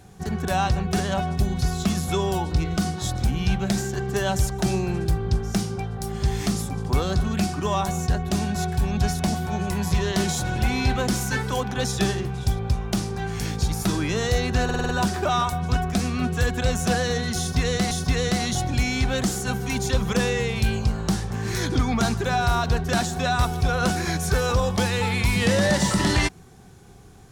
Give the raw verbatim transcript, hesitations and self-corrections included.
Zentrado entre opus Sorges, liebes das Kunst. Super duri grossa atunci când îți confunzi, ești liber să tot greșești și să o iei de la capăt când te trezești. Ești, ești liber să fii ce vrei, lumea întreagă te așteaptă să obei. Ești